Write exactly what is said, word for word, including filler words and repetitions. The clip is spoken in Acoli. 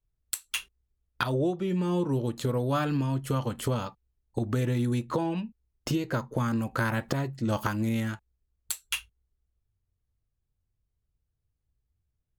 Awobi ma oruko curuwal ma ocwak ocwak obedo i wi kom tye ka kwano karatac lok angea.